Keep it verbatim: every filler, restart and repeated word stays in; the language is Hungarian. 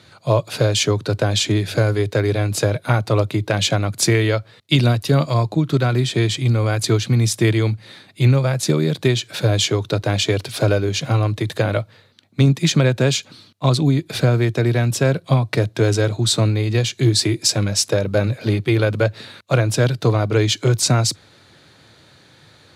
A felsőoktatási felvételi rendszer átalakításának célja, így látja a Kulturális és Innovációs Minisztérium innovációért és felsőoktatásért felelős államtitkára. Mint ismeretes, az új felvételi rendszer a kétezer-huszonnégyes őszi szemeszterben lép életbe. A rendszer továbbra is ötszáz